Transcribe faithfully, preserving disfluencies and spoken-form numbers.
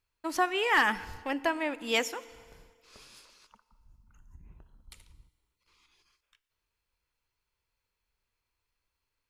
No sabía. Cuéntame, ¿y eso?